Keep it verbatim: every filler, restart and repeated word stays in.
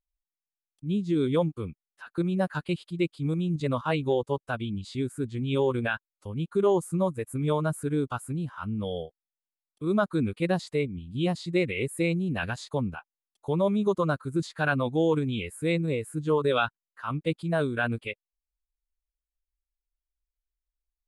にじゅうよんぷん、巧みな駆け引きでキム・ミンジェの背後を取ったビニシウス・ジュニオールが、トニ・クロースの絶妙なスルーパスに反応。うまく抜け出して右足で冷静に流し込んだ。この見事な崩しからのゴールに エスエヌエス 上では、完璧な裏抜け。